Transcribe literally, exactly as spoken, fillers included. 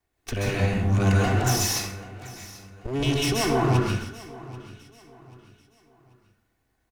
Trei împărați, niciunul